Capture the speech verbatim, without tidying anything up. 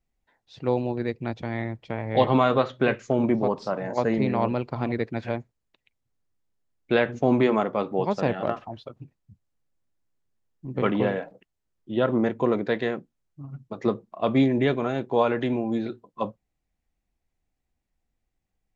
Slow movie देखना चाहें, चाहे और हमारे पास प्लेटफॉर्म भी बहुत बहुत सारे हैं बहुत सही ही में, नॉर्मल कहानी देखना चाहें, प्लेटफॉर्म भी हमारे पास बहुत बहुत सारे सारे हैं ना। प्लेटफॉर्म्स हैं। बढ़िया बिल्कुल। है। यार मेरे को लगता है कि मतलब अभी इंडिया को ना क्वालिटी मूवीज अब